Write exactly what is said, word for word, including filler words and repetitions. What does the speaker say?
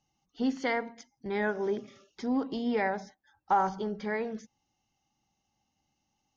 He served nearly two years as interim